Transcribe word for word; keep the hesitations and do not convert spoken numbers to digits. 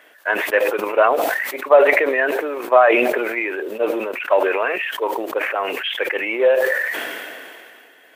antes da época do verão, e que basicamente vai intervir na zona dos caldeirões, com a colocação de estacaria,